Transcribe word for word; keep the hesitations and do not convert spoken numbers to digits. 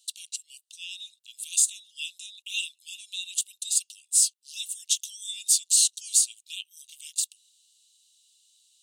spectrum of planning, investing, lending, and money management disciplines. Leverage Corient's exclusive network of experts.